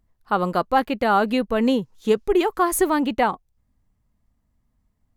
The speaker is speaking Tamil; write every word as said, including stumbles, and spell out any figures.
அவங்க அப்பாகிட்ட ஆர்கியூ பண்ணி எப்படியோ காசு வாங்கிட்டான்.